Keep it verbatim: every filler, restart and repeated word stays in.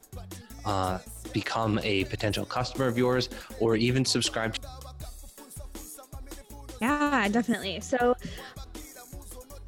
uh, become a potential customer of yours or even subscribe to? Yeah, definitely. So